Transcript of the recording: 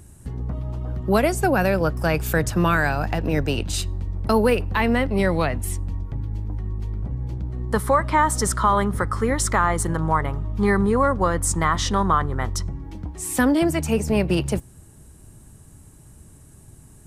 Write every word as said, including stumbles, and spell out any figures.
What does the weather look like for tomorrow at Muir Beach? Oh wait, I meant Muir Woods. The forecast is calling for clear skies in the morning near Muir Woods National Monument. Sometimes it takes me a beat to